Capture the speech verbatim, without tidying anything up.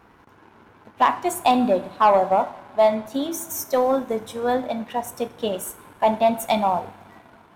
The practice ended, however, when thieves stole the jewel-encrusted case, contents and all.